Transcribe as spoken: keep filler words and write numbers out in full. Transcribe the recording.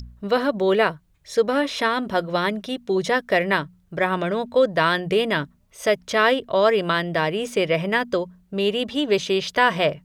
वह बोला, सुबह शाम भगवान की पूजा करना, ब्राह्मणों को दान देना, सच्चाई और ईमानदारी से रहना तो, मेरी भी विशेषता है